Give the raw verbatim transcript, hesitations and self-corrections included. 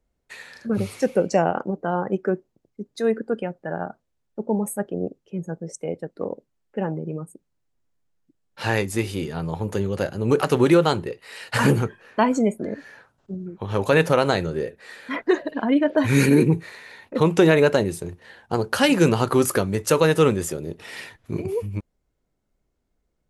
そうです。ちょっと、じゃあ、また行く、出張行くときあったら、そこ真っ先に検索して、ちょっと、プラン練ります。はい、ぜひ、あの、本当にごたえ、あの、む、あと無料なんで、ああ、の、大事ですね。うん。はいお金取らないので、ありがたい。本当にありがたいんですよね。あの、海軍の博物館めっちゃお金取るんですよね。うえん